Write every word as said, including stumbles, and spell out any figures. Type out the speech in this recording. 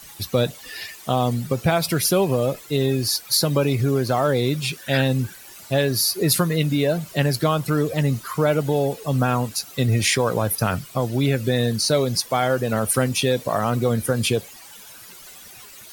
But um, but Pastor Silva is somebody who is our age and has is from India and has gone through an incredible amount in his short lifetime. Uh, we have been so inspired in our friendship, our ongoing friendship.